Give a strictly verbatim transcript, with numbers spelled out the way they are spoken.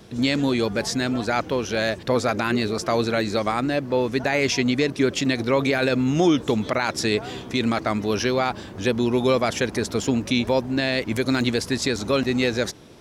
Niemu i obecnemu za to, że to zadanie zostało zrealizowane, bo wydaje się niewielki odcinek drogi, ale multum pracy firma tam włożyła, żeby uregulować wszelkie stosunki wodne i wykonać inwestycje zgodnie ze